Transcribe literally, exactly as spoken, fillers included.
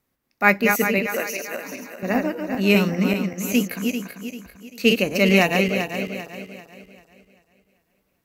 Participate कर सकता है, बराबर, ये हमने सीखा। ठीक है, चलिए आगे।